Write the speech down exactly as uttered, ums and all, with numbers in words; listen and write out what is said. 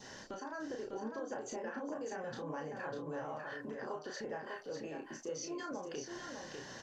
사람들이 온도 자체가 한국이랑은 좀 많이 다르고요. 근데 그것도 제가 여기 이제 십 년 넘게